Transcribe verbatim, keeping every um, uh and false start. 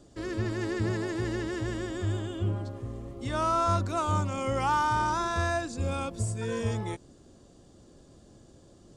You're gonna rise up singing.